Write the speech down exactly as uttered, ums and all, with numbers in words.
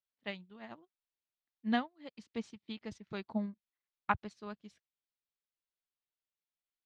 traindo ela. Não re especifica se foi com a pessoa que es